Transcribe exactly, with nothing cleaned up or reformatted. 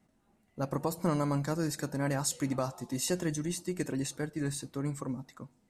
La proposta non ha mancato di scatenare aspri dibattiti sia tra i giuristi che tra gli esperti del settore informatico.